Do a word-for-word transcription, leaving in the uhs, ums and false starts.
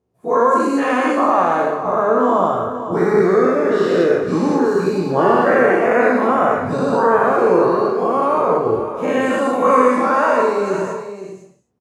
fourteen ninety-five per month. With your membership, you will receive one credit every month. Good for our Cancel for your money.